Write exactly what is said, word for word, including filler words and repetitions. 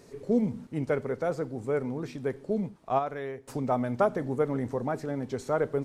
cum interpretează guvernul și de cum are fundamentate guvernul informațiile necesare pentru